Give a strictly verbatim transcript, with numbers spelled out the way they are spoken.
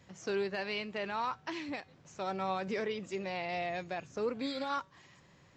Assolutamente no, sono di origine verso Urbino,